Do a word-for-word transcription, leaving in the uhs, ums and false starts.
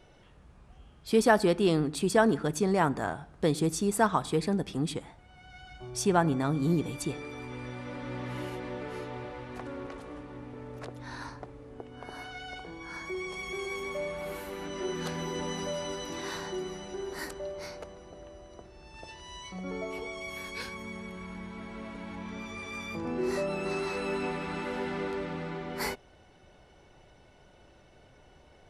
学校决定取消你和金亮的本学期三好学生的评选，希望你能引以为戒。